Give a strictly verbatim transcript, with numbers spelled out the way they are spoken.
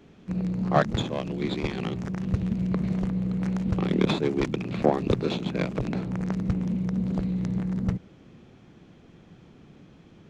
Arkansas, Louisiana. I guess say we've been informed that this has happened.